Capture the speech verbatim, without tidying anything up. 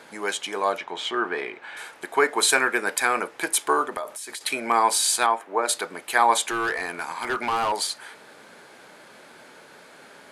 U S Geological Survey. The quake was centered in the town of Pittsburgh, about sixteen miles southwest of McAlester and one hundred miles